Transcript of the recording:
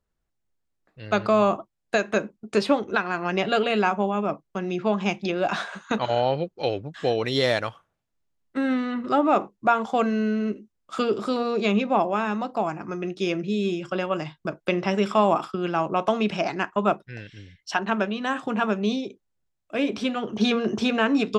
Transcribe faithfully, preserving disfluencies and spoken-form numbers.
อืแล้วก็มแต่แต่แต่ช่วงหลังๆวันเนี้ยเลิกเล่นแล้วเพราะว่าแบบมันมีพวกแฮกเยอะอะ อ๋อพวกโอ้พวกโปรนี่แย่เนาะอืมแล้วแบบบางคนคือคืออย่างที่บอกว่าเมื่อก่อนอ่ะมันเป็นเกมที่เขาเรียกว่าอะไรแบบเป็นแท็กติคอลอ่ะคือเราเราต้องมีแผนอ่ะว่าแบบอืมอืมฉันทำแบบนี้นะคุณทำแบบนี้เอ้ยทีมทีมทีมนั้นหยิบตัว